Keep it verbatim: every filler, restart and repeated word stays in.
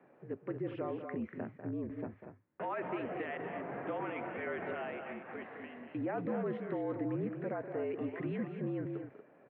поддержал Криса Минса. Я думаю, что Доминик Перротте и Крис Минс